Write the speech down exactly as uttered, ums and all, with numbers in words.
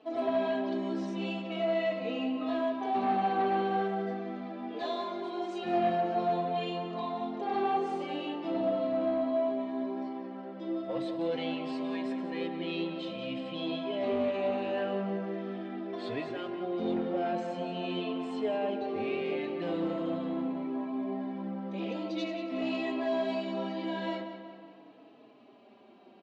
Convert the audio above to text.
Vós, porém, sois clemente e fiel, sois amor, paciência e perdão. Tende pena e olhai